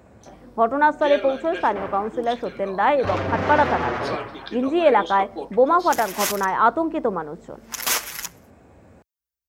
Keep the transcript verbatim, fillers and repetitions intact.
ঘটনাস্থলে পৌঁছন স্থানীয় কাউন্সিলর সত্যেন রায় এবং ভাটপাড়া থানার গিঞ্জি এলাকায় বোমা ফাটার ঘটনায় আতঙ্কিত মানুষজন।